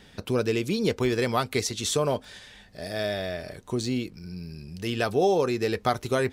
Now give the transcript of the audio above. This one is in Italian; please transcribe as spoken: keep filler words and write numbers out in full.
natura delle vigne, poi vedremo anche se ci sono eh, così mh, dei lavori, delle particolari